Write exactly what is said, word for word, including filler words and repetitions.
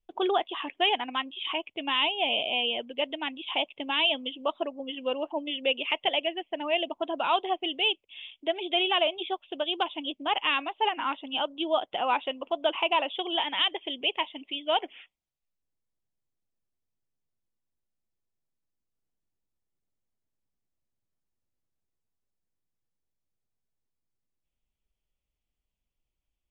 كل وقتي حرفيا، انا ما عنديش حياه اجتماعيه، آه، بجد ما عنديش حياه اجتماعيه، مش بخرج ومش بروح ومش باجي، حتى الاجازه السنويه اللي باخدها بقعدها في البيت. ده مش دليل على اني شخص بغيب عشان يتمرقع مثلا او عشان يقضي وقت او عشان بفضل حاجه على الشغل، لا انا قاعده في البيت عشان في ظرف.